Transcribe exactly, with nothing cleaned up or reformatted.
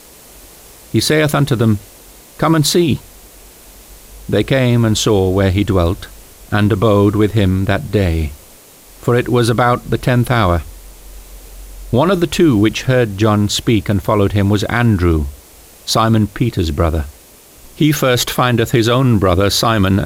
He saith unto them, Come and see. They came and saw where he dwelt, and abode with him that day, for it was about the tenth hour. One of the two which heard John speak and followed him was Andrew, Simon Peter's brother. He first findeth his own brother Simon